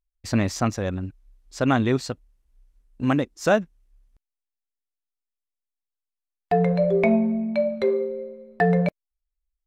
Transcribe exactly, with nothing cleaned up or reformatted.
Isana isan sayalan. Sana live sab. Mane sir.